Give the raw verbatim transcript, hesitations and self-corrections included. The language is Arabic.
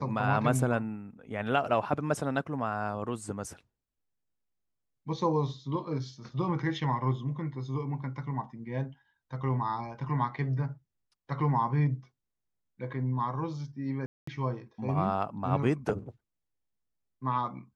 طب مع طماطم. مثلا يعني، لا لو حابب مثلا اكله مع رز مثلا. بص، هو الصدوق الصدوق ما تاكلش مع الرز. ممكن انت الصدوق ممكن تاكله مع بتنجان، تاكله مع تاكله مع كبده، تاكله مع بيض. لكن مع الرز يبقى تقيل شويه، فاهمني؟ مع مع لان بيض. مع